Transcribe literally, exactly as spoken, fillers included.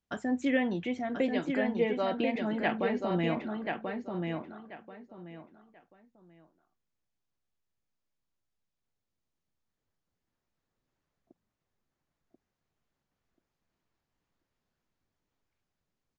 好像记着你之前背景跟这个编程一点关系都没有，编程一点关系都没有呢，一点关系都没有呢，一点关系都没有呢。